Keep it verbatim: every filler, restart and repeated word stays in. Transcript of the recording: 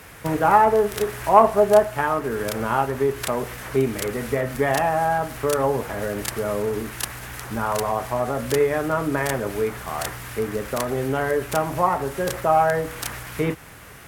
And out of, off of the counter and out of his coat, he made a dead grab for old Heron's throat. Now Lord thought of being a man of weak heart. He gets on his nerves somewhat at the start. He